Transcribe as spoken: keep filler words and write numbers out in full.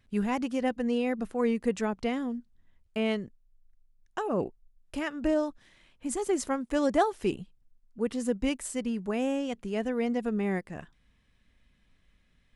You had to get up in the air before you could drop down. And, oh, Captain Bill, he says he's from Philadelphia, which is a big city way at the other end of America.